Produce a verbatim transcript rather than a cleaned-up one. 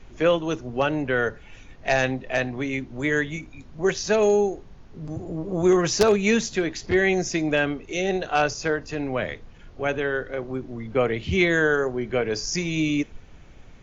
filled with wonder, and and we we're we're so we were so used to experiencing them in a certain way. Whether we, we go to hear, we go to see,